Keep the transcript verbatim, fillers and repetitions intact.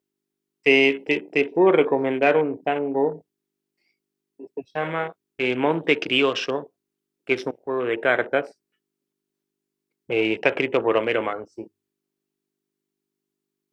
Te te te puedo recomendar un tango que se llama, eh, Monte Criollo, que es un juego de cartas, eh, está escrito por Homero Mansi.